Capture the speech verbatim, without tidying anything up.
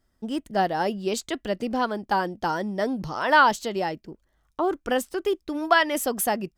ಸಂಗೀತ್ಗಾರ ಎಷ್ಟ್ ಪ್ರತಿಭಾವಂತ ಅಂತ ನಂಗ್ ಭಾಳ ಆಶ್ಚರ್ಯ ಆಯ್ತು. ಅವ್ರ್ ಪ್ರಸ್ತುತಿ ತುಂಬಾನೇ ಸೊಗಸಾಗಿತ್ತು.